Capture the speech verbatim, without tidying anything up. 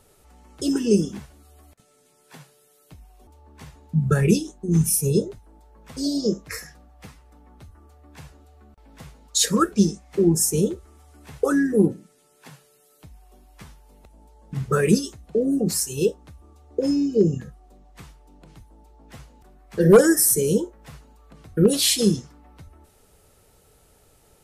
इमली। बड़ी ई से ईख। छोटी ऊ से उल्लू। बड़ी ऊ से ऊन। र से ऋषि।